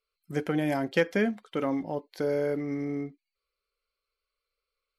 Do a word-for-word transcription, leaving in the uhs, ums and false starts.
wypełniania ankiety, którą od um,